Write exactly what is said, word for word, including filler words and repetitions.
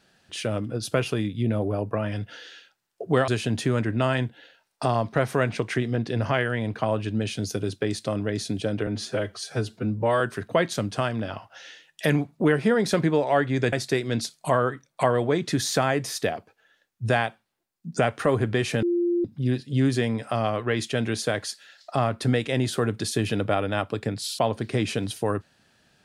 which um, especially you know well, Brian, where Proposition two hundred nine, uh, preferential treatment in hiring and college admissions that is based on race and gender and sex has been barred for quite some time now. And we're hearing some people argue that my statements are are a way to sidestep that that prohibition u- using uh, race, gender, sex uh, to make any sort of decision about an applicant's qualifications for